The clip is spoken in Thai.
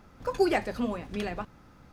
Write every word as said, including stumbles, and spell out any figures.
ก็กูอยากจะขโมยอ่ะมีอะไรปะ